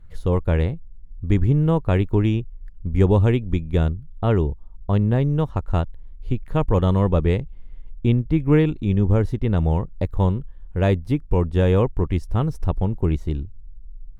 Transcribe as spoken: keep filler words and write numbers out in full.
চৰকাৰে বিভিন্ন কাৰিকৰী, ব্যৱহাৰিক বিজ্ঞান আৰু অন্যান্য শাখাত শিক্ষা প্ৰদানৰ বাবে ইন্টিগ্ৰেল ইউনিভাৰ্চিটি নামৰ এখন ৰাজ্যিক পৰ্যায়ৰ প্ৰতিষ্ঠান স্থাপন কৰিছিল।